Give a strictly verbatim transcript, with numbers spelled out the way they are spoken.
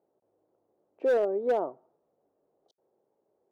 这样